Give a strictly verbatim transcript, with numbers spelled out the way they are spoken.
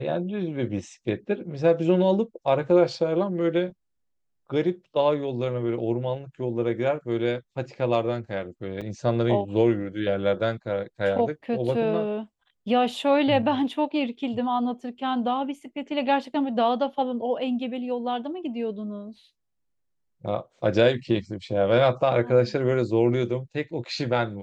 Yani düz bir bisiklettir. Mesela biz onu alıp arkadaşlarla böyle garip dağ yollarına, böyle ormanlık yollara girer, böyle patikalardan kayardık, böyle insanların Of, zor yürüdüğü yerlerden kay- kayardık. çok O kötü. bakımdan Ya şöyle ben çok irkildim anlatırken. Dağ bisikletiyle gerçekten bir dağda falan o engebeli yollarda mı gidiyordunuz? ya, acayip keyifli bir şey. Ya. Ben hatta Aa, arkadaşları böyle zorluyordum. Tek o kişi bendim.